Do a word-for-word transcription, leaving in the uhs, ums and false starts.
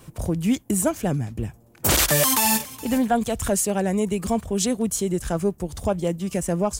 produits inflammables. Et deux mille vingt-quatre sera l'année des grands projets routiers, des travaux pour trois viaducs, à savoir